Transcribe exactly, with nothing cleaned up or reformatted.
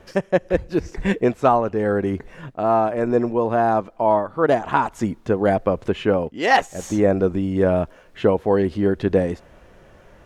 just in solidarity. Uh, and then we'll have our Hurrdat Hot Seat to wrap up the show. Yes. At the end of the uh, show for you here today.